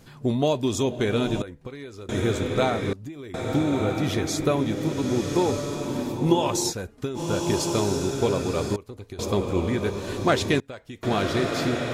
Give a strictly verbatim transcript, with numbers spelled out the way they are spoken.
O modus operandi da empresa, de resultado, de leitura, de gestão, de tudo mudou. Nossa, é tanta questão do colaborador, tanta questão para o líder. Mas quem está aqui com a gente